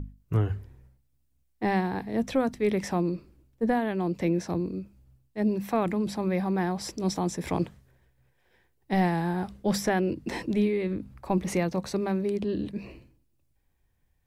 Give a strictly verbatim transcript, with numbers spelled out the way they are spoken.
Nej. Eh, jag tror att vi liksom, det där är någonting som, en fördom som vi har med oss någonstans ifrån. Eh, och sen, det är ju komplicerat också, men vi,